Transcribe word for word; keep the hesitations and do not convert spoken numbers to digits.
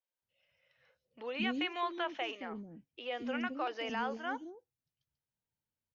Volia fer molta feina, i entre una cosa i l'altra...